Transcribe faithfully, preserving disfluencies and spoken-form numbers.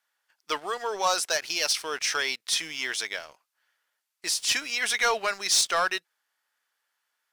The rumor was that he asked for a trade two years ago. Is two years ago when we started